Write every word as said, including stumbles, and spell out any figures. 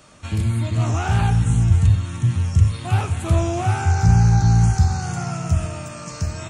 For the hearts of the world.